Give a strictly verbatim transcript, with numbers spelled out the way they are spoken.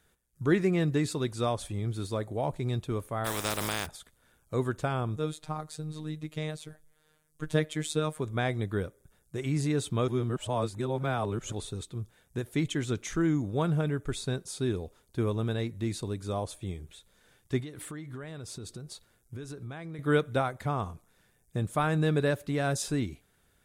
Breathing in diesel exhaust fumes is like walking into a fire without a mask. Over time, those toxins lead to cancer. Protect yourself with MagnaGrip, the easiest motor system that features a true one hundred percent seal to eliminate diesel exhaust fumes. To get free grant assistance, visit magnagrip dot com and find them at F D I C.